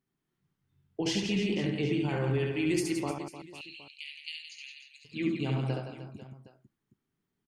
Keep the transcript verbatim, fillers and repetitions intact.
Oshikiri and Ebihara were previously part of Yu Yamada.